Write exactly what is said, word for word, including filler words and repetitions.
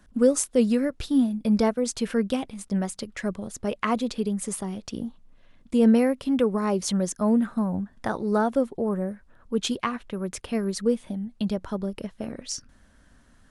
whilst the European endeavors to forget his domestic troubles by agitating society, the American derives from his own home that love of order which he afterwards carries with him into public affairs.